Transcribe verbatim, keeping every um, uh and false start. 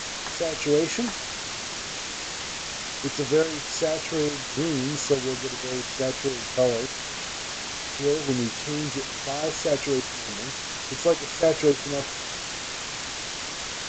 saturation. It's a very saturated green, so we'll get a very saturated color. Here, when we change it by saturation only, it's like a saturation of